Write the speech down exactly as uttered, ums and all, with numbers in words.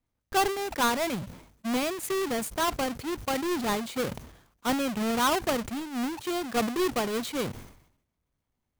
ટક્કરને કારણે નેન્સી રસ્તા પરથી પડી જાય છે અને ઢોળાવ પરથી નીચે ગબડી પડે છે.